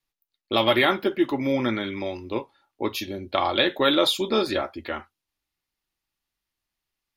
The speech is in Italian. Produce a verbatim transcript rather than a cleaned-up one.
La variante più comune nel mondo occidentale è quella sud-asiatica.